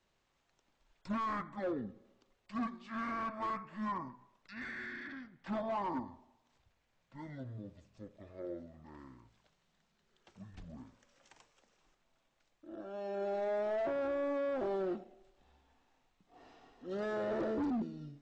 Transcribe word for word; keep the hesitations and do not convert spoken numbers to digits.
Tego, Tajimaki, Ika. Kill a motherfucker hauling ass. Where you at? Oh. Oh.